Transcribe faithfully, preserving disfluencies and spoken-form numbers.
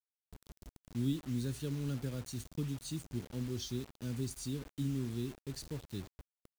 Oui, nous affirmons l'impératif productif pour embaucher, investir, innover, exporter.